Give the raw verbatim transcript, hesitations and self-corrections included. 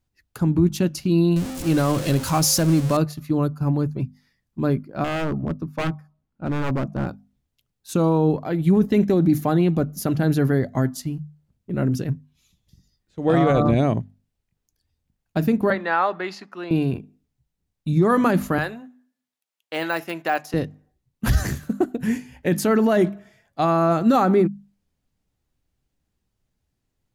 kombucha tea, you know, and it costs seventy bucks if you want to come with me. I'm like, uh, what the fuck? I don't know about that. So uh, you would think that would be funny, but sometimes they're very artsy. You know what I'm saying? So where are you uh, at now? I think right now, basically, you're my friend, and I think that's it. It's sort of like, uh, no, I mean,